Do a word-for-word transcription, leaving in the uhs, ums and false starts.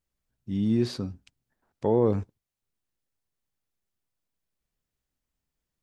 Isso. Pô,